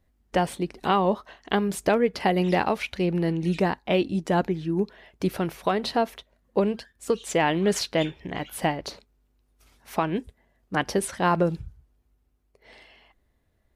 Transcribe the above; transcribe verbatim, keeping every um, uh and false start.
Das liegt auch am Storytelling der aufstrebenden Liga A E W, die von Freundschaft und sozialen Missständen erzählt. Von Mathis Rabe.